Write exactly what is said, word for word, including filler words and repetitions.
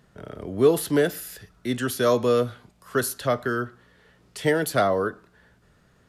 Uh, Will Smith, Idris Elba, Chris Tucker, Terrence Howard,